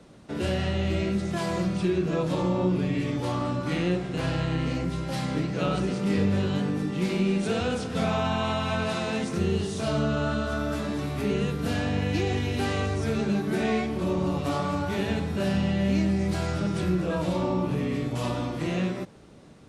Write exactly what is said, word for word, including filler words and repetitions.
Thanks to the Holy One, give thanks, because He's given Jesus Christ His Son. Give thanks with a grateful heart, give thanks unto the Holy